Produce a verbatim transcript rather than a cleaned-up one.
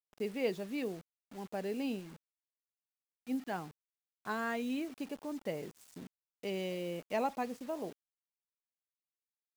T V, já viu? Um aparelhinho? Então, aí o que que acontece? É, ela paga esse valor.